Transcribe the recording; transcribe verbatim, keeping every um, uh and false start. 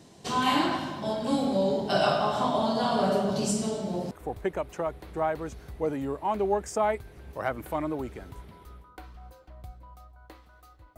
Higher or normal, uh, or lower than what is normal. For pickup truck drivers, whether you're on the work site or having fun on the weekend.